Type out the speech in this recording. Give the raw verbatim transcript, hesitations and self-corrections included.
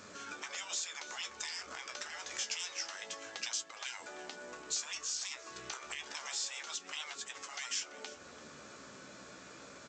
And you will see the breakdown and the current exchange rate just below. Select Send and enter receiver's payment information.